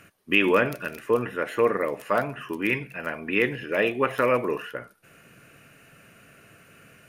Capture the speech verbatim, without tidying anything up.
Viuen en fons de sorra o fang, sovint en ambients d'aigua salabrosa.